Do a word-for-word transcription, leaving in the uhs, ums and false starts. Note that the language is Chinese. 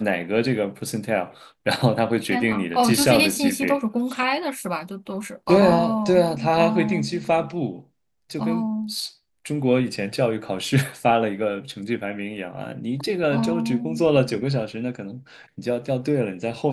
哪个这个 percentile，然后它会决定你的天呐，哦，就这绩效的些信息都是级别。公开的，是吧？就都是，对啊，对啊，哦它还会定期哦发布，就跟哦是中国以前教育考试发了一个成绩排名一样啊。你这个周只工哦作了九个小时，那可能你就要掉队了，你在后